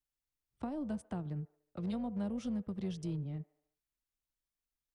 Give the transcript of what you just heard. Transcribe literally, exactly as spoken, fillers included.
Файл доставлен, в нем обнаружены повреждения.